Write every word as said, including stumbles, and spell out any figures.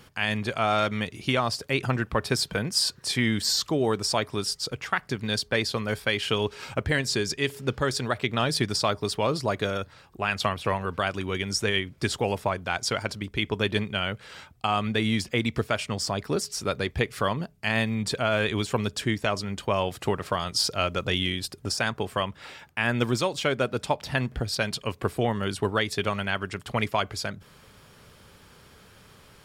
And um, he asked eight hundred participants to score the cyclist's attractiveness based on their facial appearances. If the person recognized who the cyclist was, like a Lance Armstrong or Bradley Wiggins, they disqualified that. So it had to be people they didn't know. Um, they used eighty professional cyclists that they picked from, and uh, it was from the two thousand twelve Tour de France uh, that they used the sample from. And the results showed that the top ten percent of performers were rated on an average of twenty-five percent